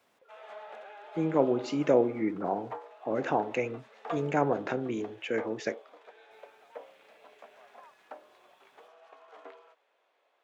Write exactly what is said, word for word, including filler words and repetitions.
邊個會知道元朗海棠徑邊間雲吞麵最好食